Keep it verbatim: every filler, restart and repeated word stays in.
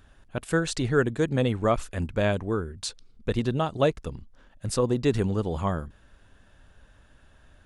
At first he heard a good many rough and bad words, but he did not like them, and so they did him little harm.